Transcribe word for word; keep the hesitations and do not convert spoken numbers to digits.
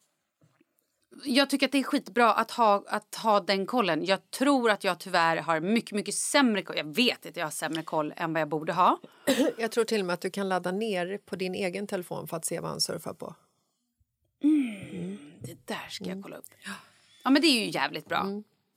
Jag tycker att det är skitbra att ha, att ha den kollen. Jag tror att jag tyvärr har mycket, mycket sämre koll. Jag vet att jag har sämre koll än vad jag borde ha. Jag tror till och med att du kan ladda ner på din egen telefon för att se vad han surfar på. Mm, det där ska jag kolla upp. Ja, men det är ju jävligt bra. Mm.